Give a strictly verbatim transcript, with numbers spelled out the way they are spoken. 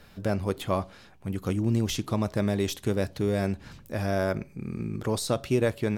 Ben, hogyha mondjuk a júniusi kamatemelést követően e, rosszabb hírek jönnek,